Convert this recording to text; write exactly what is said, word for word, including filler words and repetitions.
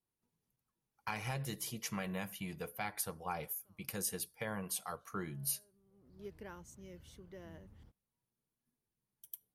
I had to teach my nephew the facts of life because his parents are prudes. Je krásně všude.